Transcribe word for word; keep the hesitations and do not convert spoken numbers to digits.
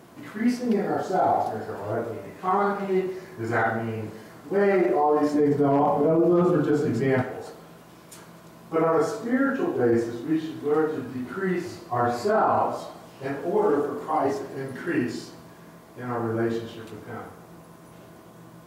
increasing in ourselves. We're going to say, well, does that mean economy? Does that mean weight? All these things. No, those are just examples. But on a spiritual basis, we should learn to decrease ourselves in order for Christ to increase in our relationship with Him.